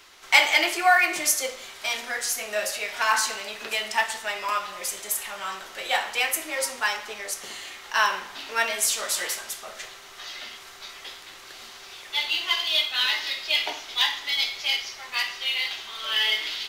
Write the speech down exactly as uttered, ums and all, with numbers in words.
And, and if you are interested in purchasing those for your classroom, then you can get in touch with my mom and there's a discount on them. But yeah, Dancing Mirrors and Flying Fingers, um, one is Short Story Science Poetry. Now, do you have any advice or tips, last minute tips for my students on